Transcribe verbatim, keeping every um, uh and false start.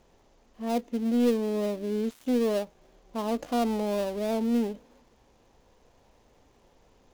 Adliwa Risuwa Alkamo Welmi